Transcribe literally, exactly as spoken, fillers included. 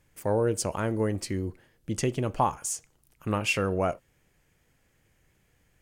forward. So I'm going to be taking a pause. I'm not sure what